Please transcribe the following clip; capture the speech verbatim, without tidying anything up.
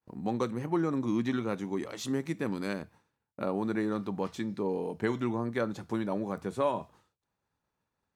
뭔가 좀 해보려는 그 의지를 가지고 열심히 했기 때문에 오늘의 이런 또 멋진 또 배우들과 함께하는 작품이 나온 것 같아서